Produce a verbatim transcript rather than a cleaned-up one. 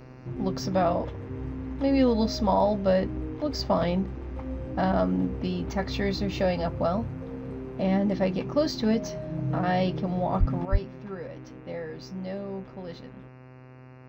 looks about maybe a little small, but looks fine. Um, the textures are showing up well, and if I get close to it, I can walk right through it. There's no collision.